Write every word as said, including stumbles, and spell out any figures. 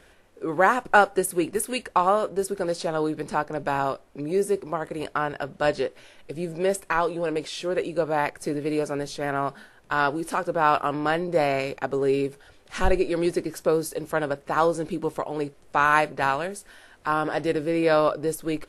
wrap up this week. This week, all this week on this channel, we've been talking about music marketing on a budget. If you've missed out, you want to make sure that you go back to the videos on this channel. Uh, we talked about on Monday, I believe, how to get your music exposed in front of a thousand people for only five dollars. Um, I did a video this week